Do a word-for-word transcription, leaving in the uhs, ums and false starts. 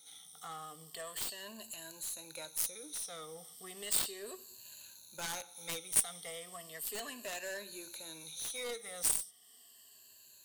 um, Doshin and Sengetsu. So we miss you, but maybe someday when you're feeling better, you can hear this